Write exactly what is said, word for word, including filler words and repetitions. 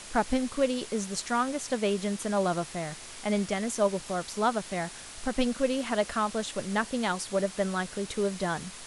Propinquity is the strongest of agents in a love affair, and in Dennis Oglethorpe's love affair, propinquity had accomplished what nothing else would have been likely to have done.